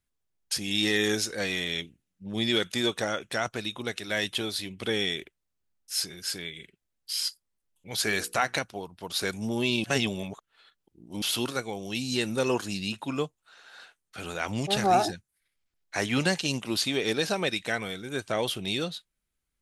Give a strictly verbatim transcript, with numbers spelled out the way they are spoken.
Sí, es eh, muy divertido. Cada, cada película que él ha hecho siempre se, se, s- como se destaca por, por ser muy, ay, un- muy absurda, como muy yendo a lo ridículo, pero da mucha Ajá. risa. Hay una que inclusive, él es americano, él es de Estados Unidos,